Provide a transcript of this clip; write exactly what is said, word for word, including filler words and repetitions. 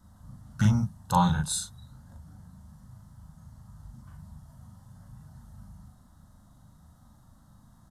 pink toilets,